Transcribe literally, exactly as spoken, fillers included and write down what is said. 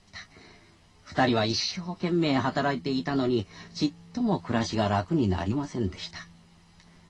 二人は一生懸命働いていたのに、ちっとも暮らしが楽になりませんでした。